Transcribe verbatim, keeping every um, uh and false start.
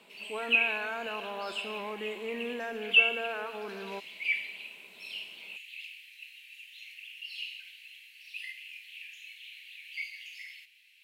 وما على الرسول إلا البلاغ المبين.